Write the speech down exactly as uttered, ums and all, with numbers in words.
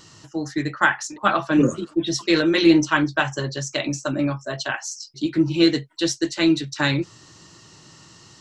fall through the cracks. And quite often yeah. people just feel a million times better just getting something off their chest. You can hear the just the change of tone.